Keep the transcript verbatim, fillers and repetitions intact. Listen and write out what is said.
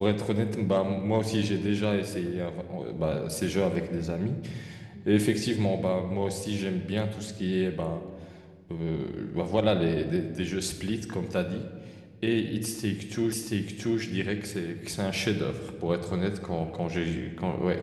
Pour être honnête, bah, moi aussi j'ai déjà essayé euh, bah, ces jeux avec des amis. Et effectivement, bah, moi aussi j'aime bien tout ce qui est bah, euh, bah, voilà, les, des, des jeux split, comme tu as dit. Et It Take Two, It Take Two, je dirais que c'est que c'est un chef-d'œuvre, pour être honnête, quand, quand j'ai, quand, ouais,